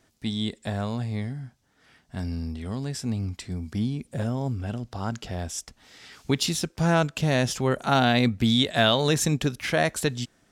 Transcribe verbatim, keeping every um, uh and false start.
B L here, and you're listening to B L Metal Podcast, which is a podcast where I, B L, listen to the tracks that you